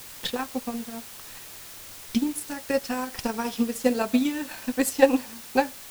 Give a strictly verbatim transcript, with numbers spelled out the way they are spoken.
schlafen konnte. Dienstag der Tag, da war ich ein bisschen labil, ein bisschen, ne,